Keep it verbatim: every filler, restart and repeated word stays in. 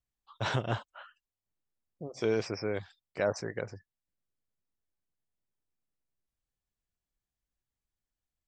Sí, sí, sí, casi, casi.